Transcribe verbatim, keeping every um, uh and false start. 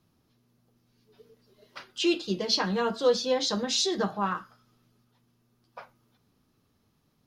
具体的想要做些什么事的话